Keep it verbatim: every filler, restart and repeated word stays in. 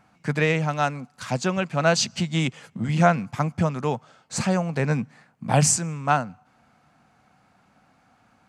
그들에 향한 가정을 변화시키기 위한 방편으로 사용되는 말씀만